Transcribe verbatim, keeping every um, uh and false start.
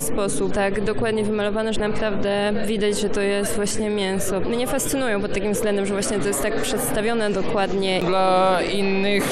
sposób tak dokładnie wymalowane, że naprawdę widać, że to jest właśnie mięso. Mnie fascynują pod takim względem, że właśnie to jest tak przedstawione dokładnie. Dla innych